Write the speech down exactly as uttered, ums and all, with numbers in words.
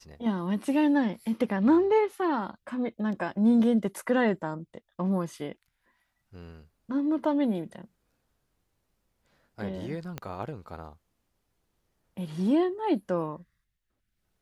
ね。いや間違いない。えてかなんでさ神なんか人間って作られたんって思うし、うん。何のためにみたいな。あれ理で由なんかあるんかな？え理由ないと